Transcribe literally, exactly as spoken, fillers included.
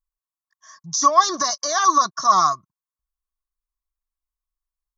Join the Air Look Club.